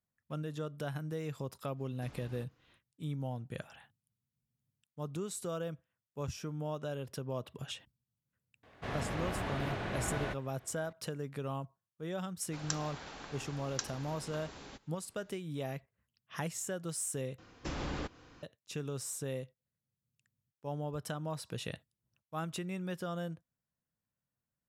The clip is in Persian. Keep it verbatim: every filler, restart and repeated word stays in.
و نجات دهنده خود قبول نکرده ایمان بیاره. ما دوست داریم با شما در ارتباط باشیم. پس لطف کنید از طریق واتساپ، تلگرام و یا هم سیگنال به شماره تماس مثبت یک هشتصد و سه چهل و سه با ما به تماس بشین و همچنین میتونین